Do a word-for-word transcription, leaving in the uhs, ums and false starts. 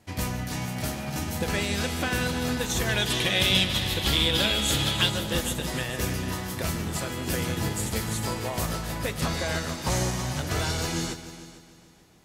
The bailiff and the sheriff came, the peelers and the listed men, guns and bails fixed for war, they took her home and land.